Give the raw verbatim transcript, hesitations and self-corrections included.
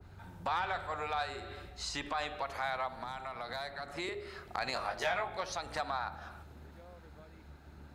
बालकहरूलाई सिपाही पठाएर मार्न लगाएका थिए अनि हजारौंको संख्यामा